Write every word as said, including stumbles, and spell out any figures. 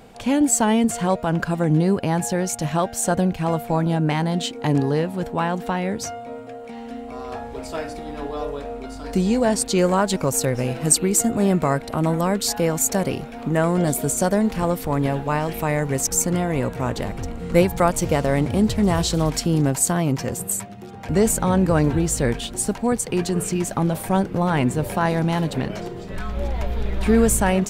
Can science help uncover new answers to help Southern California manage and live with wildfires? What science do we know well? What, what science the U S Geological Survey has recently embarked on a large-scale study known as the Southern California Wildfire Risk Scenario Project. They've brought together an international team of scientists. This ongoing research supports agencies on the front lines of fire management. Through a scientific